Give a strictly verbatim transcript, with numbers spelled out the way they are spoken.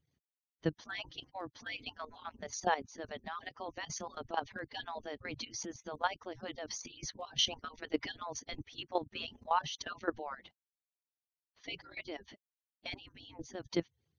The planking or plating along the sides of a nautical vessel above her gunwale that reduces the likelihood of seas washing over the gunwales and people being washed overboard. Figurative. Any means of defense